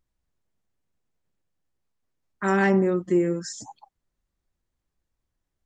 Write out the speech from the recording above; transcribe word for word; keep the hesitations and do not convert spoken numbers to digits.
Ai, meu Deus.